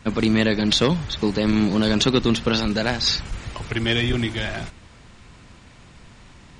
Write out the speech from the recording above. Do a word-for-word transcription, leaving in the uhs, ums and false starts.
La primera cançó, escoltem una cançó que tu ens presentaràs. La primera i única, eh?